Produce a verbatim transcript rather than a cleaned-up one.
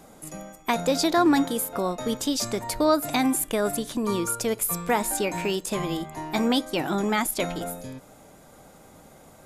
At Digital Monkey School, we teach the tools and skills you can use to express your creativity and make your own masterpiece.